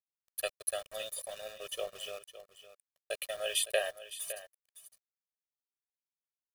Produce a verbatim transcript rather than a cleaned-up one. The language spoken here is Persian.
تک و تنهای خانم رو جا به جا و کمرش درد